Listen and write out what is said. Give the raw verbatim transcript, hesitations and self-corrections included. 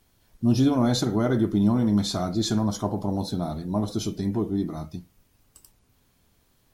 Non ci devono essere guerre di opinioni nei messaggi se non a scopo promozionale, ma allo stesso tempo equilibrati.